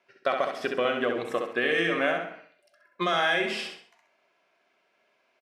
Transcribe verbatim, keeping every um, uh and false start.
estar participando de algum sorteio, né? Mas